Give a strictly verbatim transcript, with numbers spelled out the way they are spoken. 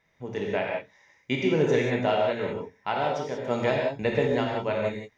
తెలిపారు. ఇటీవల జరిగిన దాడులను అరాచకత్వంగా నెతన్యాహు వర్ణించారు.